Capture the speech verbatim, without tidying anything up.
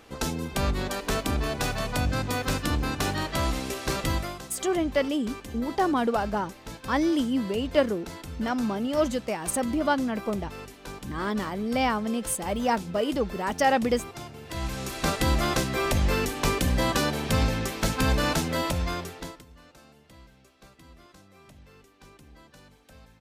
Restaurant ಅಲ್ಲಿ ಊಟ ಮಾಡುವಾಗ ಅಲ್ಲಿ ವೇಟರು ನಮ್ ಮನೆಯೋರ್ ಜೊತೆ ಅಸಭ್ಯವಾಗ್ ನಡ್ಕೊಂಡ. ನಾನ್ ಅಲ್ಲೇ ಅವನಿಗ್ ಸರಿಯಾಗ್ ಬೈದು ಗ್ರಾಚಾರ ಬಿಡಿಸ್.